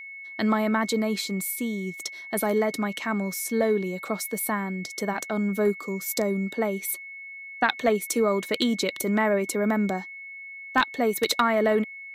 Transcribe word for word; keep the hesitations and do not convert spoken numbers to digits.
and my imagination seethed as I led my camel slowly across the sand to that unvocal stone place. That place too old for Egypt and Meroe to remember. That place which I alone